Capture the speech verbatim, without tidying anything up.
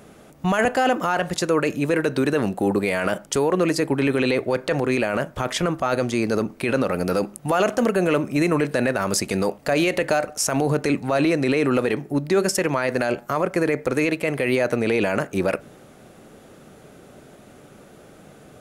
മഴക്കാലം ആരംഭിച്ചതോടെ ഇവരുടെ ദുരിതവും കൂടുകയാണ്. ചോർന്നൊലിച്ച കുടിലുകളിലെ ഒറ്റമുറിയിലാണ് ഭക്ഷണം പാകം ചെയ്യുന്നതും കിടന്നുറങ്ങുന്നതും. വളർത്തുമൃഗങ്ങളും ഇതിനുള്ളിൽ തന്നെ താമസിക്കുന്നു. കയ്യേറ്റക്കാർ സമൂഹത്തിൽ വലിയ നിലയിലുള്ളവരും ഉദ്യോഗസ്ഥരുമായതിനാൽ അവർക്കെതിരെ പ്രതികരിക്കാൻ കഴിയാത്ത നിലയിലാണ് ഇവർ.